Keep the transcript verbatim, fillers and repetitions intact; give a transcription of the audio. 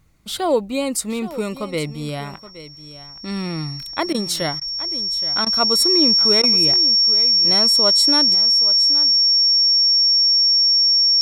Show obi ntumi mpu enko baabia. Mm, ade nkyira. Anka bosumi mpu awia. Nanso ochina